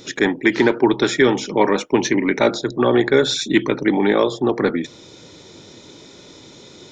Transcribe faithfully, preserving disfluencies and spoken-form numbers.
que impliquin aportacions o responsabilitats econòmiques i patrimonials no previstes.